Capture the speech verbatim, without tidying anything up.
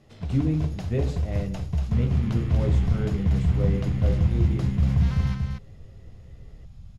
doing this and making your voice heard in this way because it, it